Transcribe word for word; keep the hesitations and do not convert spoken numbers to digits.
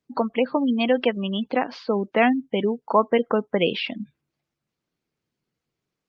complejo minero que administra Southern Peru Copper Corporation.